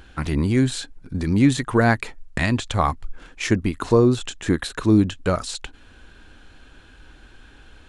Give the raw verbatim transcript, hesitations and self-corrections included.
Not in use, the music rack and top should be closed to exclude dust.